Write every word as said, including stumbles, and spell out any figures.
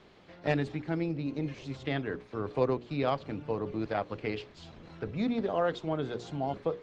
and is becoming the industry standard for photo kiosk and photo booth applications. The beauty of the R X one is its small footprint.